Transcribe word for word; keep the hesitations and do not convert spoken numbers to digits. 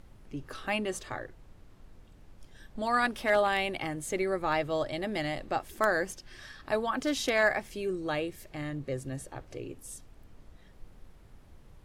the kindest heart. More on Caroline and City Revival in a minute, but first, I want to share a few life and business updates.